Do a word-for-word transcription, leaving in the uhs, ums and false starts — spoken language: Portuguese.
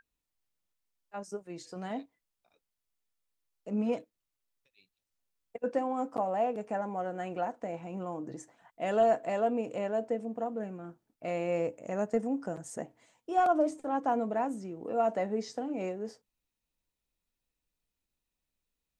Caso do visto, né? Minha, eu tenho uma colega que ela mora na Inglaterra, em Londres. Ela, ela, me, ela teve um problema. É, ela teve um câncer. E ela veio se tratar no Brasil. Eu até vi estranheiros.